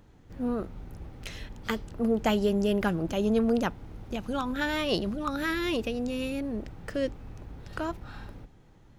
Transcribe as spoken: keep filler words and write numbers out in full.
อ่ะมึงใจเย็นๆก่อนมึงใจเย็นๆมึงอย่าอย่าเพิ่งร้องไห้อย่าเพิ่งร้องไห้ใจเย็นๆคือก็